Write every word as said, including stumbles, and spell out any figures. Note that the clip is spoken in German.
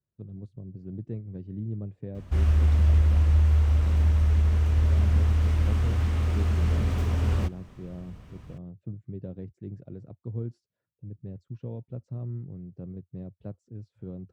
So, dann muss man 'n bisschen mitdenken, welche Linie man fährt, wo ist welcher Abschlag. Wir circa fünf Meter rechts, links alles abgeholzt, damit mehr Zuschauerplatz haben und damit mehr Platz ist für 'n